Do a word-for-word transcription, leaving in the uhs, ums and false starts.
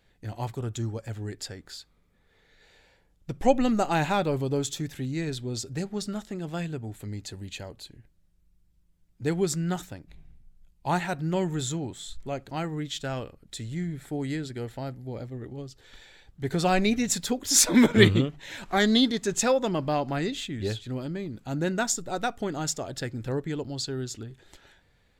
You know, I've got to do whatever it takes. The problem that I had over those two, three years was there was nothing available for me to reach out to. There was nothing. I had no resource. Like, I reached out to you four years ago, five, whatever it was, because I needed to talk to somebody. Mm-hmm. I needed to tell them about my issues. Yeah. Do you know what I mean? And then that's the, at that point, I started taking therapy a lot more seriously.